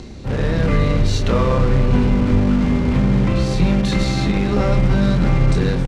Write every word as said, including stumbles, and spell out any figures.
Story seem to see love in a different